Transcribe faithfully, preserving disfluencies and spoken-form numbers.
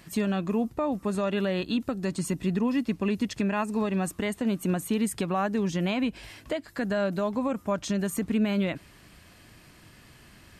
Ciona grupa upozorila je ipak da će se pridružiti političkim razgovorima s predstavnicima sirijske vlade u Ženevi tek kada dogovor počne da se primenjuje.